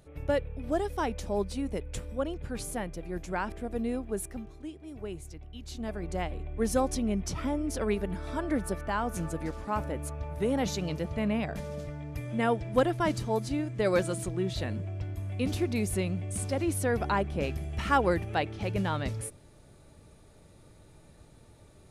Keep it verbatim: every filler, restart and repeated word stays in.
But what if I told you that twenty percent of your draft revenue was completely wasted each and every day, resulting in tens or even hundreds of thousands of your profits vanishing into thin air? Now, what if I told you there was a solution? Introducing SteadyServe iKeg, powered by Kegonomics.